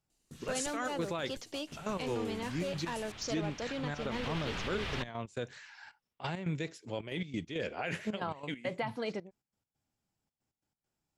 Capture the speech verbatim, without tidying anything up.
Let's start with like, oh, you just didn't come out of Mama's birth canal and said, I'm Vixen. Well, maybe you did. I don't know. No, maybe. It definitely didn't.